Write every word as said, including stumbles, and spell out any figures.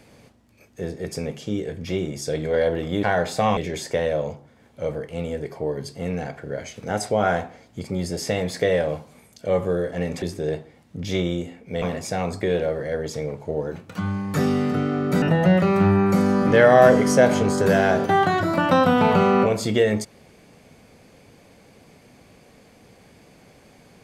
It's in the key of G, so you're able to use the entire song major scale over any of the chords in that progression. That's why you can use the same scale over and into the G, and it sounds good over every single chord. There are exceptions to that. Once you get into